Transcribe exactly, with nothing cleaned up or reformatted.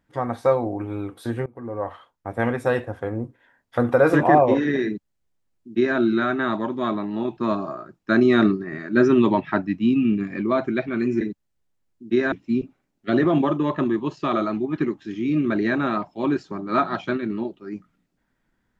مع نفسها والاكسجين كله راح، هتعمل ايه ساعتها؟ فاهمني؟ فانت لازم فاكر اه. جه جه قال لنا برضو على النقطة التانية إن لازم نبقى محددين الوقت اللي احنا ننزل جه فيه. غالبا برضو هو كان بيبص على الأنبوبة الأكسجين مليانة خالص ولا لأ عشان النقطة دي.